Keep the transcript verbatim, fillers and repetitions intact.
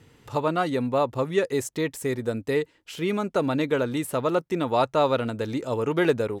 ಭವನ ಎಂಬ ಭವ್ಯ ಎಸ್ಟೇಟ್ ಸೇರಿದಂತೆ ಶ್ರೀಮಂತ ಮನೆಗಳಲ್ಲಿ ಸವಲತ್ತಿನ ವಾತಾವರಣದಲ್ಲಿ ಅವರು ಬೆಳೆದರು.